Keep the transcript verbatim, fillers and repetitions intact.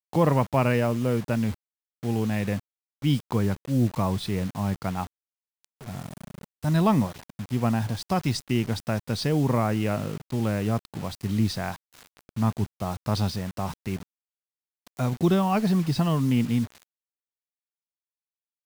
korvapareja on löytänyt kuluneiden viikkojen ja kuukausien aikana ää, tänne langoille. On kiva nähdä statistiikasta, että seuraajia tulee jatkuvasti lisää, nakuttaa tasaiseen tahtiin. Ää, kuten olen aikaisemminkin sanonut, niin, niin